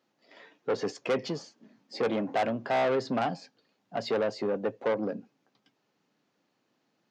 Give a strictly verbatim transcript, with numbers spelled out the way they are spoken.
Los sketches se orientaron cada vez más hacia la ciudad de Portland.